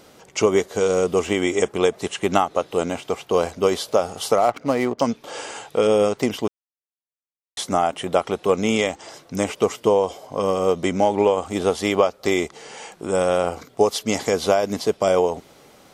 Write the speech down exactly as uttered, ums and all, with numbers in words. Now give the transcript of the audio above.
čovjek doživi epileptički napad. To je nešto što je doista strašno i u tom tim slučajevima znači, dakle to nije nešto što bi moglo izazivati podsmijehe zajednice, pa evo